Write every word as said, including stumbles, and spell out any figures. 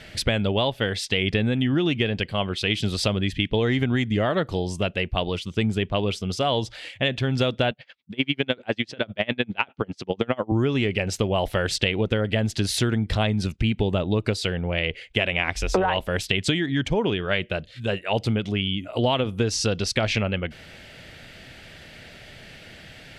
expand the welfare state. And then you really get into conversations with some of these people, or even read the articles that they publish, the things they publish themselves. And it turns out that they've even, as you said, abandoned that principle. They're not really against the welfare state. What they're against is certain kinds of people that look a certain way getting access to right. the welfare state. So you're you're totally right that that ultimately a lot of this uh, discussion on immigration